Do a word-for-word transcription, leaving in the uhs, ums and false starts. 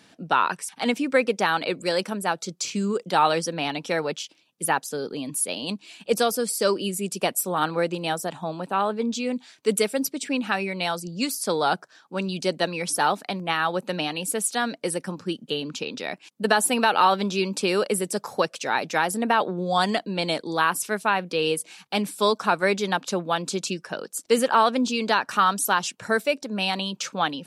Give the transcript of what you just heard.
box. And if you break it down, it really comes out to two dollars a manicure, which is absolutely insane. It's also so easy to get salon-worthy nails at home with Olive and June. The difference between how your nails used to look when you did them yourself and now with the Mani system is a complete game changer. The best thing about Olive and June too is it's a quick dry. Dries in about one minute, lasts for five days, and full coverage in up to one to two coats. Visit olive and june dot com slash perfect mani twenty